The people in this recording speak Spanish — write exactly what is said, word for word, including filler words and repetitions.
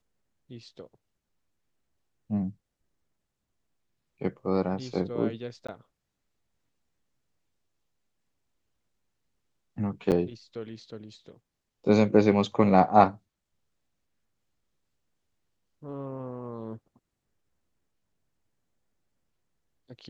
Listo, Mm, ¿qué podrá ser? listo, ahí Uy, ya está. ok. Listo, listo, listo. Entonces empecemos con la A. Ah, aquí